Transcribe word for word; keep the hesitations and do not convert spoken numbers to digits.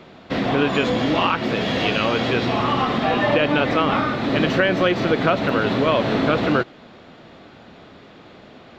because it just locks it, you know, it's just dead nuts on. And it translates to the customer as well, because the customer